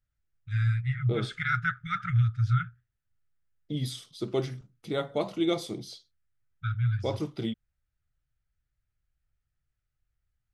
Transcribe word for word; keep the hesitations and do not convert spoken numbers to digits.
É, e eu posso É, criar até quatro rotas, né? isso. Você pode criar quatro ligações, Tá, beleza. quatro trilhos.